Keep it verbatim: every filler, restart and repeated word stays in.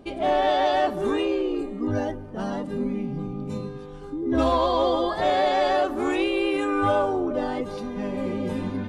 Every breath I breathe, know every road I take,